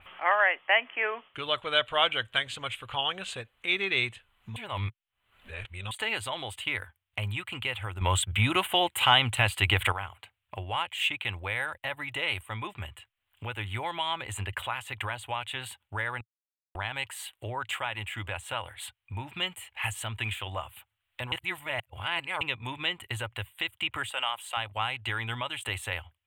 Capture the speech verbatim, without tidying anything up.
All right. Thank you. Good luck with that project. Thanks so much for calling us at eight eight eight. Stay is almost here, and you can get her the most beautiful time-tested gift around. A watch she can wear every day from Movement. Whether your mom is into classic dress watches, rare and ceramics, or tried-and-true bestsellers, Movement has something she'll love. And with your vet, at Movement is up to fifty percent off site-wide during their Mother's Day sale.